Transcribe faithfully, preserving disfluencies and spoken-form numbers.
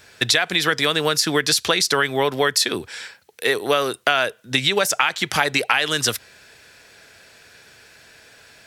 The Japanese were the only ones who were displaced during World War Two. It, well, uh, the U S occupied the islands of